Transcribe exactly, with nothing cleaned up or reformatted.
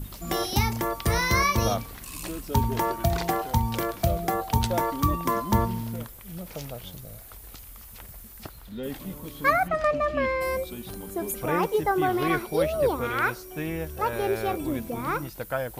Так. Це це йде через отак, і воно тут вулиця. Ну там далі, так. Для якихось робіт цей смак. В принципі, ви хочете перевести е, у відповідність така, як